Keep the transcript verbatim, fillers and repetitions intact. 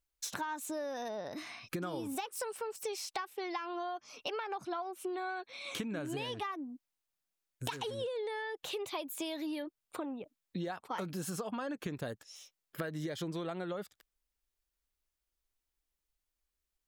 Straße, genau. Die sechsundfünfzig Staffel lange, immer noch laufende, Kinderserie. Mega geile Kindheitsserie von mir. Ja, Voll. Und das ist auch meine Kindheit, weil die ja schon so lange läuft.